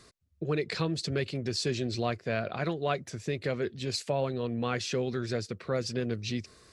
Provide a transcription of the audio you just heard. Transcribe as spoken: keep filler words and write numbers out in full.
when it comes to making decisions like that, I don't like to think of it just falling on my shoulders as the president of G